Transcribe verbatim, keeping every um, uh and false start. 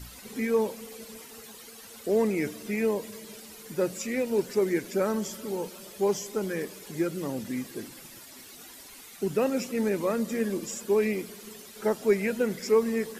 htio, on je htio da cijelo čovječanstvo postane jedna obitelj. U današnjem evanđelju stoji kako je jedan čovjek